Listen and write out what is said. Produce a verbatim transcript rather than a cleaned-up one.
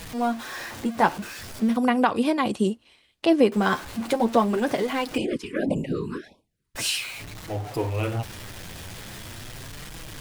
ờ, đi tập mình không năng động như thế này thì cái việc mà trong một tuần mình có thể hai ký là chuyện rất là bình thường á. Một tuần lên